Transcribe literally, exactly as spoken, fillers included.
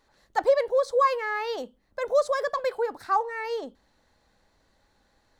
แต่พี่เป็นผู้ช่วยไงเป็นผู้ช่วยก็ต้องไปคุยกับเขาไง